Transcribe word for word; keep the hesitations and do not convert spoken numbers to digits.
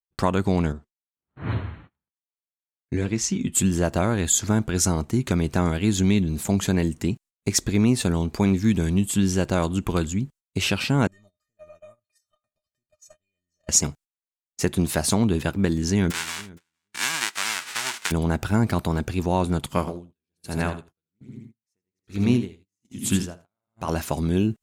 Product Owner. Le récit utilisateur est souvent présenté comme étant un résumé d'une fonctionnalité, exprimé selon le point de vue d'un utilisateur du produit et cherchant à démontrer la valeur qui sera apportée par sa réalisation. C'est une façon de verbaliser un besoin que l'on apprend quand on apprivoise notre rôle de gestionnaire de produit, exprimer les utilisateurs par la formule